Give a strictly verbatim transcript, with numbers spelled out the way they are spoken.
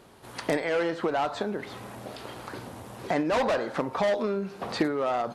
in areas without cinders. And nobody, from Colton to uh,